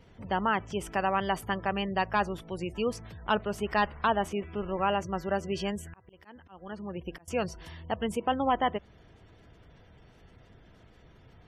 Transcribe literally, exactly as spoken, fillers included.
de maig, i és que davant l'estancament de casos positius, el Procicat ha decidit prorrogar les mesures vigents aplicant algunes modificacions. La principal novetat és